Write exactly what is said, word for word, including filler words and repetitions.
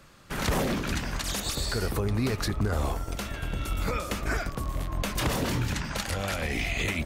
Gotta find the exit now. I hate